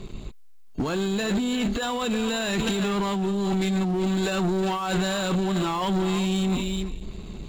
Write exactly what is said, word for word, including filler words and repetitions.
والذي تولى كبره منهم له عذاب عظيم.